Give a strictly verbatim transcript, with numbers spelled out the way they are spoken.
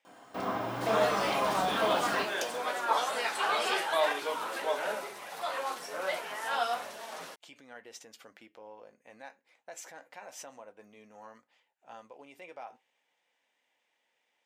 Keeping our distance from people, and, and that that's kind of, kind of somewhat of the new norm. Um, but when you think about